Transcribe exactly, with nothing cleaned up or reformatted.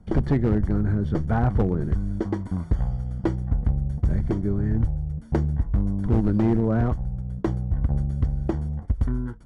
particular gun has a baffle in it. I can go in, pull the needle out,